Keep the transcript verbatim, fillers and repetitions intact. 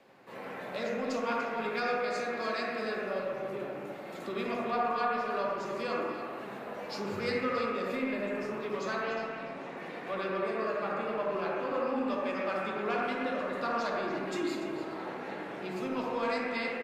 Es mucho más complicado que ser coherente desde la oposición. Estuvimos cuatro años en la oposición, sufriendo lo indecible en estos últimos años con el gobierno del Partido Popular. Todo el mundo, pero particularmente los que estamos aquí, muchísimos. Y fuimos coherentes